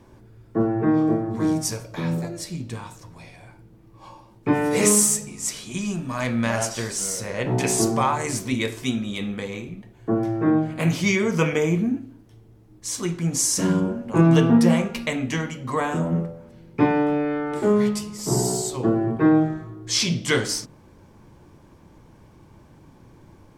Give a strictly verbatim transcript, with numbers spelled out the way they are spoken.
Reeds of Athens he doth wear. This is he, my master said, despise the Athenian maid. And here the maiden, sleeping sound on the dank and dirty ground. Pretty soul, she durst